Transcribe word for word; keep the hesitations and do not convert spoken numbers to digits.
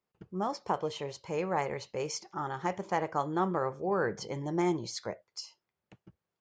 Most publishers pay writers based on a hypothetical number of words in the manuscript.